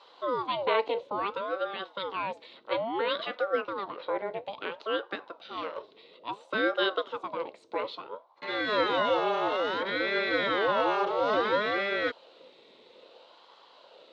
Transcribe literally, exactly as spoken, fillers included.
moving back and forth and moving my fingers. I might have to work a little bit harder to be accurate, but the payoff is so good because of that expression.